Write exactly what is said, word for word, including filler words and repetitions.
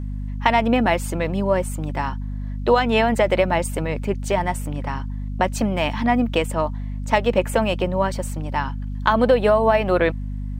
하나님의 말씀을 미워했습니다. 또한 예언자들의 말씀을 듣지 않았습니다. 마침내 하나님께서 자기 백성에게 노하셨습니다. 아무도 여호와의 노를